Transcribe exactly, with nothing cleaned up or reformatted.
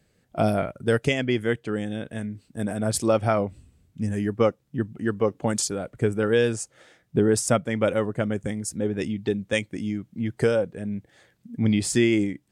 uh, there can be victory in it. And, and, and I just love how, you know, your book, your, your book points to that, because there is, there is something about overcoming things maybe that you didn't think that you, you could. And when you see